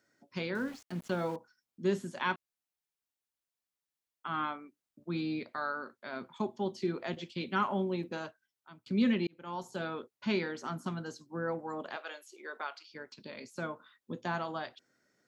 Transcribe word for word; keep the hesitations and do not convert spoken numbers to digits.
payers. And so this is after um, we are uh, hopeful to educate not only the um, community, but also payers on some of this real world evidence that you're about to hear today. So with that, I'll let